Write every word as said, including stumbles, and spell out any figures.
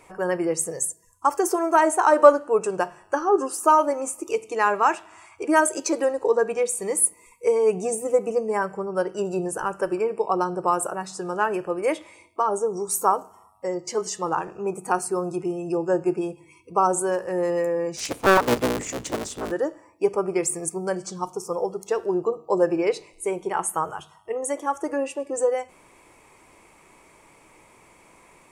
odaklanabilirsiniz. Hafta sonunda ise Ay Balık burcunda daha ruhsal ve mistik etkiler var. Biraz içe dönük olabilirsiniz. E, gizli ve bilinmeyen konulara ilginiz artabilir. Bu alanda bazı araştırmalar yapabilir. Bazı ruhsal e, çalışmalar, meditasyon gibi, yoga gibi bazı e, şifa ve dönüşüm çalışmaları yapabilirsiniz. Bunlar için hafta sonu oldukça uygun olabilir sevgili aslanlar. Önümüzdeki hafta görüşmek üzere.